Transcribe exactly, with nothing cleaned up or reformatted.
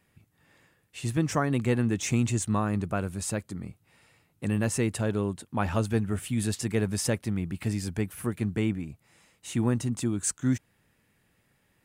She's been trying to get him to change his mind about a vasectomy. In an essay titled, "My Husband Refuses to Get a Vasectomy Because He's a Big Frickin' Baby," she went into excruciating